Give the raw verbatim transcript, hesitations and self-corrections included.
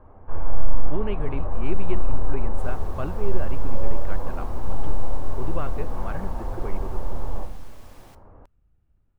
பூனைகளில் avian influenza பல்வேறு அறிகுறிகளை காட்டலாம் மற்றும் பொதுவாக மரணத்திற்கு வழிவகுக்கும்.